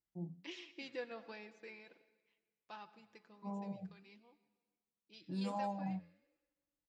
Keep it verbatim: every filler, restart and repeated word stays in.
Y yo, no puede ser, papi, te comiste mi No, conejo. Y, y esa fue, no.